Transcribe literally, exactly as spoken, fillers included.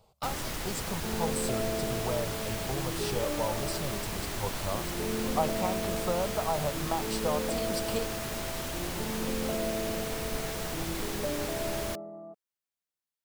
It's compulsory to be wearing a Bournemouth shirt while listening to this podcast. I can confirm that I have matched our team's kit.